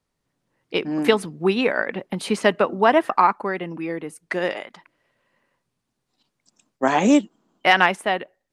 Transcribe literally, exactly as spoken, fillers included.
It mm. feels weird. And she said, but what if awkward and weird is good? Right. And I said,